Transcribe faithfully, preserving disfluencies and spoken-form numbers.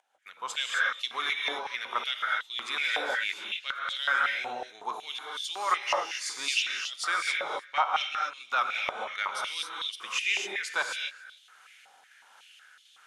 После обработки боевиков и на протоколах единой сети по федеральному выходит сорок с лишним процентов по данным органам. сто девяносто четыре места.